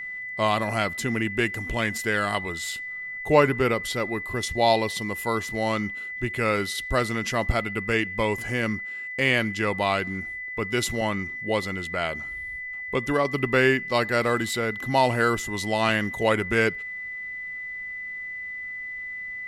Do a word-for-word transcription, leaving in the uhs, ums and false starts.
Uh, I don't have too many big complaints there. I was quite a bit upset with Chris Wallace on the first one because President Trump had to debate both him and Joe Biden, but this one wasn't as bad. But throughout the debate, like I'd already said, Kamala Harris was lying quite a bit.